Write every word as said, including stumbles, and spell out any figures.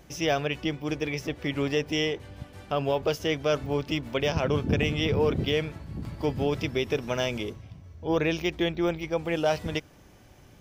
इसी हमारी टीम पूरी तरीके से फिट हो जाती है, हम वापस से एक बार बहुत ही बढ़िया हार्डवर्क करेंगे और गेम को बहुत ही बेहतर बनाएंगे। और रेल के ट्वेंटी वन की कंपनी लास्ट में